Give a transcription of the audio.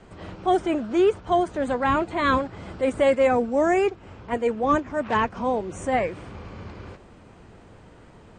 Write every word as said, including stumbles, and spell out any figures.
posting these posters around town. They say they are worried and they want her back home safe.